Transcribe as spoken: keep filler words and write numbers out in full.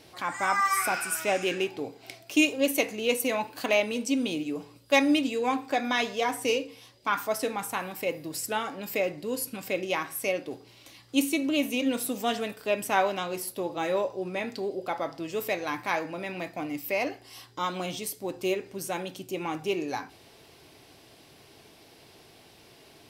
capable de satisfaire de l'étau. Qui recette liée, c'est un crème midi milieu. Crème milieu, crème maïa, c'est pas forcément ça nous fait douce là, nous fait douce, nous fait lié à sel tout. Ici au Brésil, nous souvent jouons une crème ça dans le restaurant ou même tout ou capable toujours faire la caille. Moi même moi connais fait, en moi juste potel pour amis qui te mandé là.